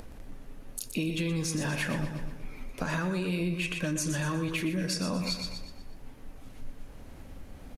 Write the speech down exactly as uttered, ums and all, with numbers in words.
Aging is natural, but how we age depends on how we treat ourselves.